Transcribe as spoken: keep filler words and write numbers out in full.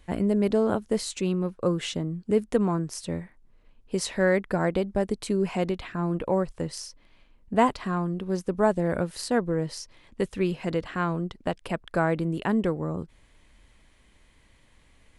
In the middle of the stream of ocean lived the monster, his herd guarded by the two-headed hound Orthus. That hound was the brother of Cerberus, the three-headed hound that kept guard in the underworld.